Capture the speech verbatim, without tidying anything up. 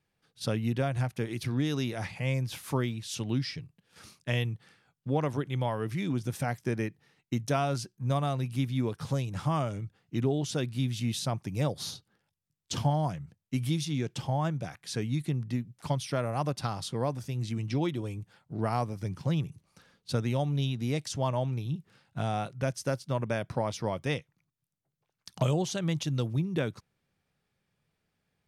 So you don't have to, it's really a hands-free solution. And what I've written in my review is the fact that it it does not only give you a clean home, it also gives you something else, time. It gives you your time back so you can do concentrate on other tasks or other things you enjoy doing rather than cleaning. So the Omni, the X one Omni, uh, that's that's not a bad price right there. I also mentioned the window.